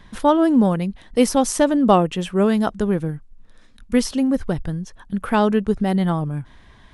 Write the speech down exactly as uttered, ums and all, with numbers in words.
The following morning they saw seven barges rowing up the river, bristling with weapons and crowded with men in armour.